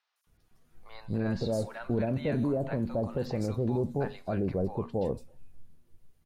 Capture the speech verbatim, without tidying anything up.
Mientras Urán perdía contacto con ese grupo, al igual que Ford.